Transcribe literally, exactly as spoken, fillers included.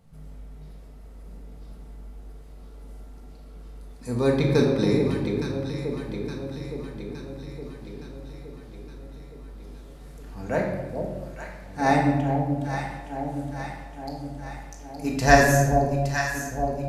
A vertical plate, vertical plate, vertical plate, vertical plate, vertical plate, vertical plate. All right, all right. And, and, and, and, and, and it has, it has, it